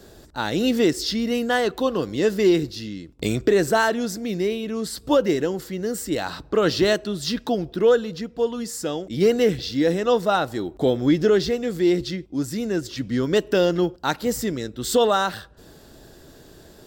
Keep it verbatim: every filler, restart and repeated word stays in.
a investirem na economia verde. Empresários mineiros poderão financiar projetos de controle de poluição e energia renovável, como hidrogênio verde, usinas de biometano, aquecimento solar,